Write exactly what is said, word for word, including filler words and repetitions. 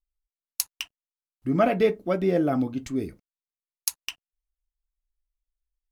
Dwe mar adek wadhi e lamo gi tweyo.